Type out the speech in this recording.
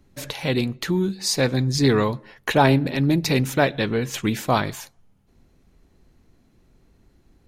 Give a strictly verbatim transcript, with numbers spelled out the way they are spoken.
heading two seven zero, climb and maintain flight level three five.